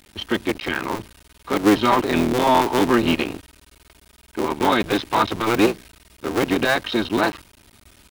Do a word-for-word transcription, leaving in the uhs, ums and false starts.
restricted channel could result in wall overheating. To avoid this possibility, the Rigidex is left